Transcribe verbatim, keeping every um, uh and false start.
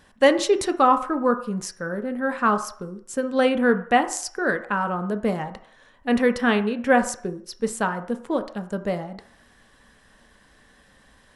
Then she took off her working skirt and her house boots and laid her best skirt out on the bed, and her tiny dress boots beside the foot of the bed.